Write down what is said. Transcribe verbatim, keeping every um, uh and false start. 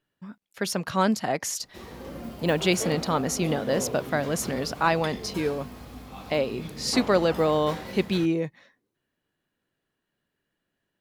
For some context, you know, Jason and Thomas, you know this, but for our listeners, I went to a super liberal, hippie